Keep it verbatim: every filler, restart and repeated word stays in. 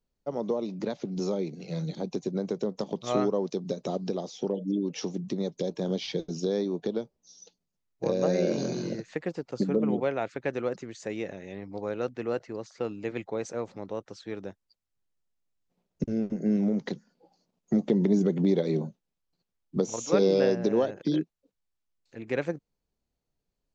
ده موضوع الجرافيك ديزاين، يعني حته ان انت تاخد اه صوره وتبدا تعدل على الصوره دي وتشوف الدنيا بتاعتها ماشيه ازاي وكده. والله آه فكرة من التصوير ضمن بالموبايل على فكرة دلوقتي مش سيئة، يعني الموبايلات دلوقتي واصلة لليفل كويس قوي في موضوع التصوير ده. م- م- ممكن ممكن بنسبه كبيره، ايوه. بس موضوع ال- آه دلوقتي الجرافيك